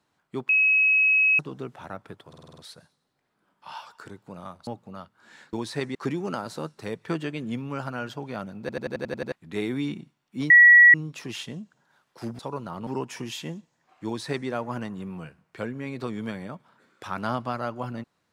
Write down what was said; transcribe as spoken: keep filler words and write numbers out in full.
요 사도들 발 앞에 뒀어요. 아, 그랬구나, 먹구나. 요셉이 그리고 나서 대표적인 인물 하나를 소개하는데, 레위인 출신, 서로 나누로 출신 요셉이라고 하는 인물, 별명이 더 유명해요. 바나바라고 하는